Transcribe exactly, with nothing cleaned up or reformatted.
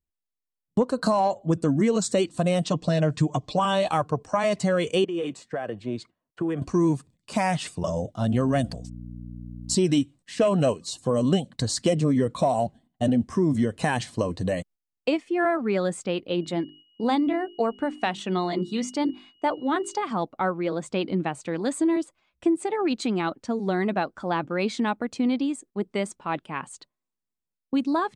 Book a call with the Real Estate Financial Planner to apply our proprietary eighty-eight strategies to improve cash flow on your rentals. See the show notes for a link to schedule your call and improve your cash flow today. If you're a real estate agent, lender, or professional in Houston that wants to help our real estate investor listeners, consider reaching out to learn about collaboration opportunities with this podcast. We'd love